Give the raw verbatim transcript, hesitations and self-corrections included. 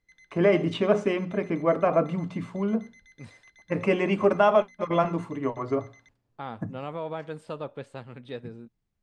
che lei diceva sempre che guardava Beautiful perché le ricordava l'Orlando Furioso. Ah, non avevo mai pensato a questa analogia.